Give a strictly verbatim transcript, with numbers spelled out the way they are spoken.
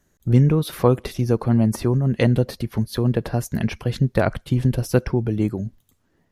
Windows folgt dieser Konvention und ändert die Funktion der Tasten entsprechend der aktiven Tastaturbelegung.